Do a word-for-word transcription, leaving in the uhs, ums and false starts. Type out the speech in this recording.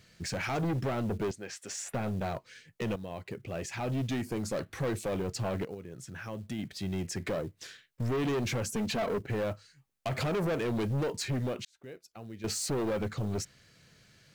So how do you brand the business to stand out in a marketplace? How do you do things like profile your target audience, and how deep do you need to go? Really interesting chat with Pia. I kind of went in with not too much script, and we just saw where the conversation